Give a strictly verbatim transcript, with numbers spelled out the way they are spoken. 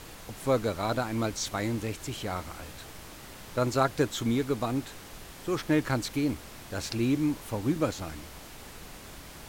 Opfer gerade einmal zweiundsechzig Jahre alt. Dann sagt er zu mir gewandt, so schnell kann's gehen, das Leben vorüber sein.